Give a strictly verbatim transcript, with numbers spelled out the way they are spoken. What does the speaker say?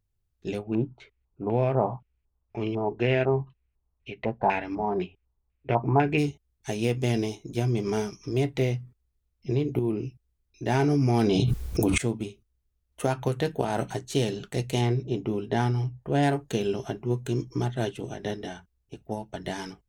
Liwic lworo onyo gero ite kare moni dok magi aye bene jami ma mitte ni dul dano moni gucubi. Cwako tekwaro acel keken i dul dano twero kelo adwoki maraco adada i kwo pa dano.